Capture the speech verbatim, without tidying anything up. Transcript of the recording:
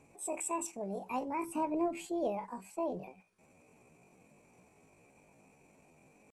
Successfully, I must have no fear of failure.